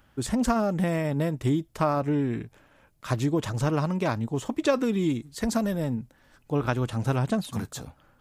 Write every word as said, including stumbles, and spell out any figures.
생산해낸 데이터를 가지고 장사를 하는 게 아니고 소비자들이 생산해낸 걸 가지고 장사를 하지 않습니까? 그렇죠.